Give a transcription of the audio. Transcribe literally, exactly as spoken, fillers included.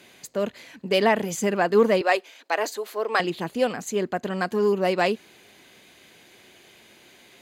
de la reserva de Urdaibai para su formalización. Así, el Patronato de Urdaibai